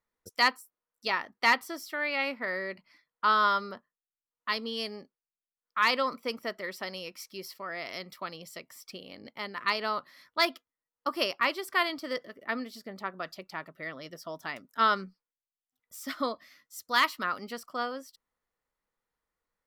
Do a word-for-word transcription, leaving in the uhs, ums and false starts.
That's yeah, that's a story I heard. Um, I mean, I don't think that there's any excuse for it in twenty sixteen. And I don't like, okay, I just got into the, I'm just going to talk about TikTok apparently this whole time. Um, so Splash Mountain just closed.